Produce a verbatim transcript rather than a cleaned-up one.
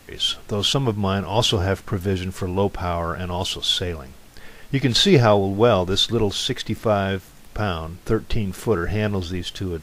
though some of mine also have provision for low power and also sailing. You can see how well this little sixty-five pound thirteen footer handles these two